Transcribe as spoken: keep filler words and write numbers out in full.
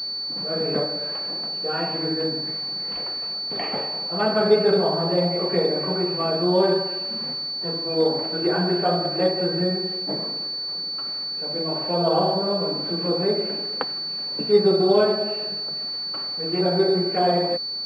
Ich habe der Einzige bin. Am Anfang geht das noch, man denkt, okay, dann gucke ich mal durch, wo so die angestammten Plätze sind. Ich habe immer volle Hoffnung und Zuversicht. Ich gehe so durch, mit jeder Möglichkeit